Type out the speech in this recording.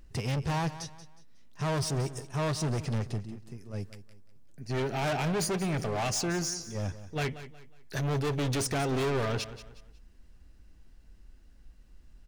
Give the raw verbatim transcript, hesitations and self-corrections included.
to Impact? How else are they, how else are they connected? Do you think, like, dude, I, I'm just looking at the rosters. Yeah. Like, M L W just got Lio Rush.